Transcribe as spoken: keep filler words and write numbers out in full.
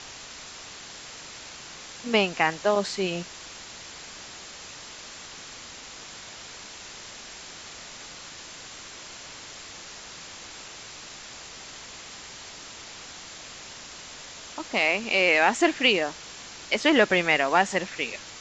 Me encantó, sí. Ok, eh, va a ser frío. Eso es lo primero, va a ser frío.